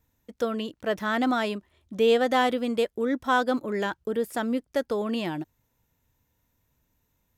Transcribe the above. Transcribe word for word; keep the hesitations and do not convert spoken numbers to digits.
തോണി പ്രധാനമായും ദേവദാരുവിന്റെ ഉൾഭാഗം ഉള്ള ഒരു സംയുക്ത തോണിയാണ്.